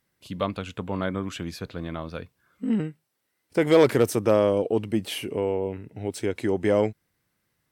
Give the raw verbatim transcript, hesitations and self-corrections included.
chybám, takže to bolo najjednoduchšie vysvetlenie naozaj. Mm. Tak veľakrát sa dá odbiť o hociaký objav